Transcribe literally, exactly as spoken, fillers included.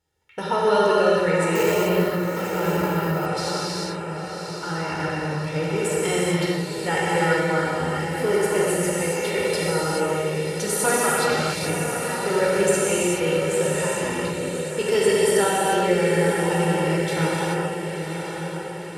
The whole world will go crazy. I am Hades, and that year one fully expenses paid trip to Bali. Just so much happening. There were at least eight things that happened because at the start of the year,